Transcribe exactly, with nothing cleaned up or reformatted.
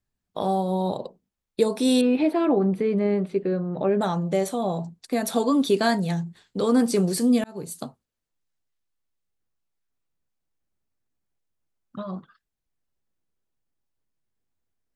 어, 여기 회사로 온 지는 지금 얼마 안 돼서 그냥 적응 기간이야. 너는 지금 무슨 일 하고 있어? 어,